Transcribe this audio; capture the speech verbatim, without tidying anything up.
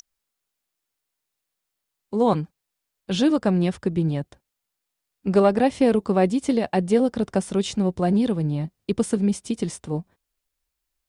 Лон, живо ко мне в кабинет. Голография руководителя отдела краткосрочного планирования и по совместительству